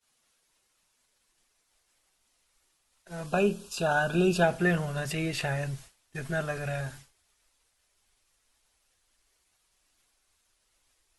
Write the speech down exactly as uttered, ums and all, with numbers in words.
अ, भाई Charlie Chaplin होना चाहिए शायद, जितना लग रहा है।